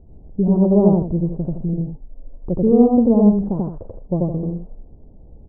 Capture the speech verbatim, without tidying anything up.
You have a right to distrust me, but you are on the wrong track, Waterloo.